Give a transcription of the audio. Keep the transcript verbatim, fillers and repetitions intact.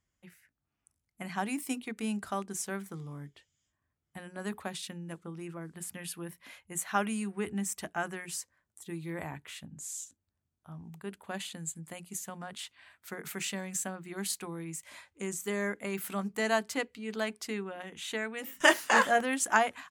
And how do you think you're being called to serve the Lord? And another question that we'll leave our listeners with is, how do you witness to others through your actions? Um, good questions, and thank you so much for, for sharing some of your stories. Is there a Frontera tip you'd like to uh, share with, with others? I